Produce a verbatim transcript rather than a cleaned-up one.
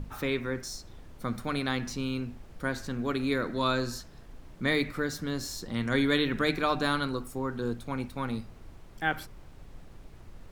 favorites from twenty nineteen. Preston, what a year it was. Merry Christmas, and are you ready to break it all down and look forward to twenty twenty? Absolutely.